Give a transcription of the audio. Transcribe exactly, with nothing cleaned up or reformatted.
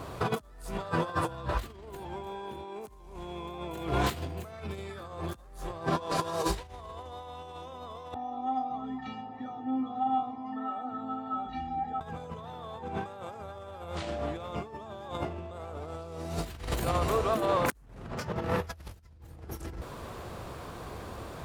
Yanıram